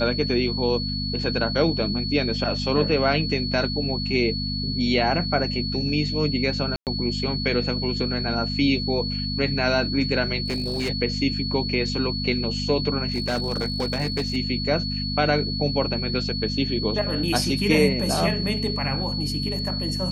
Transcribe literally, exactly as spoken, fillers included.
nada que te dijo ese terapeuta, ¿me entiendes? O sea, solo te va a intentar como que guiar para que tú mismo llegues a una conclusión, pero esa conclusión no es nada fijo, no es nada literalmente muy específico, que eso es lo que nosotros necesitamos, respuestas específicas para comportamientos específicos. Claro, ni Así siquiera es que, nada, especialmente para vos, ni siquiera está pensado